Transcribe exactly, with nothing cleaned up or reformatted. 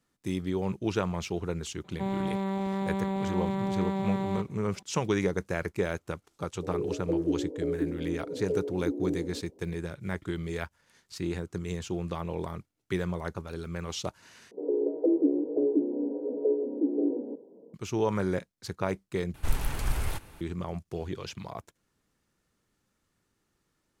aktiivi on useamman suhdannesyklin yli. Että silloin, silloin, se on kuitenkin aika tärkeää, että katsotaan useamman vuosikymmenen yli ja sieltä tulee kuitenkin sitten niitä näkymiä siihen, että mihin suuntaan ollaan pidemmällä aikavälillä menossa. Suomelle se kaikkein ryhmä on Pohjoismaat.